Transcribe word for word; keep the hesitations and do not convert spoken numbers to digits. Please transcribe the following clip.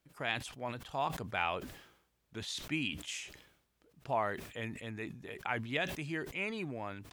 Democrats want to talk about the speech part, and, and they, they, I've yet to hear anyone